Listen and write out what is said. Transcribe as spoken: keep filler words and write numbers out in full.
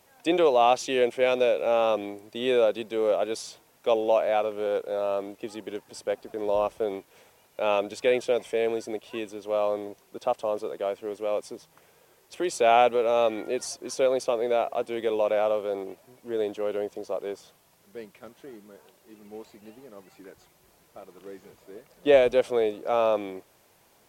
Didn't do it last year and found that um, the year that I did do it, I just got a lot out of it. Um, gives you a bit of perspective in life and um, just getting to know the families and the kids as well and the tough times that they go through as well. It's just, it's pretty sad, but um, it's, it's certainly something that I do get a lot out of and really enjoy doing things like this. Being country, even more significant, obviously that's part of the reason it's there. Yeah, definitely. Um,